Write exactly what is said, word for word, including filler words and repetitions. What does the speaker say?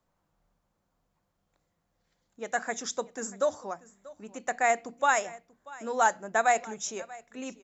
Я так хочу, чтобы ты сдохла, ведь ты такая тупая. Ну ладно, давай ключи. Клип